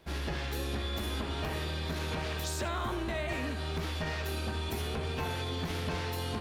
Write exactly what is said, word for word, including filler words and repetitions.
Someday